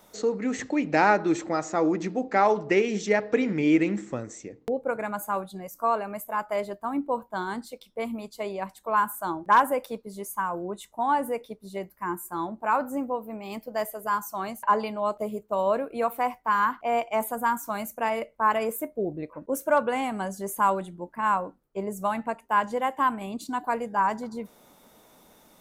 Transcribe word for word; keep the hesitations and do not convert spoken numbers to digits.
sobre os cuidados com a saúde bucal desde a primeira infância. O programa Saúde na Escola é uma estratégia tão importante que permite aí a articulação das equipes de saúde com as equipes de educação para o desenvolvimento dessas ações ali no território e ofertar é, essas ações pra, para esse público. Os problemas de saúde bucal, eles vão impactar diretamente na qualidade de